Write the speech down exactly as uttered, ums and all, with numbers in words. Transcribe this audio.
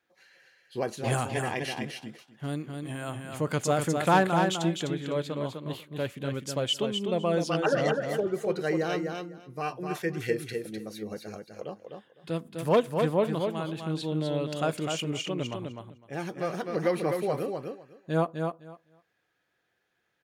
So als, als ja, kleiner ja, Einstieg. Einstieg. Ja, ja. Ich wollte gerade sagen, für einen kleinen Einstieg, Einstieg, damit die Leute noch nicht gleich wieder mit zwei Stunden, Stunden dabei sind. Alle, alle ja. Folge vor drei Jahren war ungefähr die Hälfte von dem, was wir heute halten, oder? Da, da wollt, wir, wir wollten noch mal eigentlich nur so eine Dreiviertelstunde, Stunde machen. Ja, hat man, hat man glaube ich, mal vor, ne? Ja, ja.